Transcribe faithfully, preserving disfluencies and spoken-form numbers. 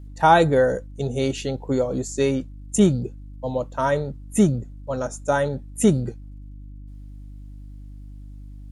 tiger in Haitian Creole, you say tig. One more time, tig. One last time, tig.